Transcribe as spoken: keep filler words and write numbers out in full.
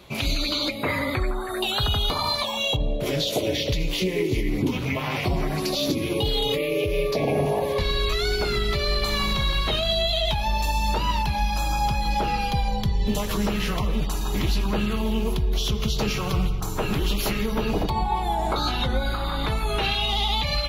This flesh decaying, but my heart is still beating. My creation is a real superstition. There's a feel.